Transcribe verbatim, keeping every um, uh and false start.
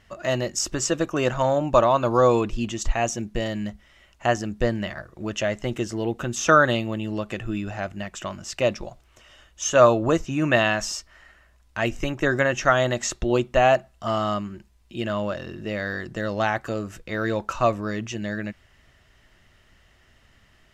and it's specifically at home, but on the road he just hasn't been hasn't been there, which I think is a little concerning when you look at who you have next on the schedule. So with UMass, I think they're going to try and exploit that, um, you know, their their lack of aerial coverage, and they're going to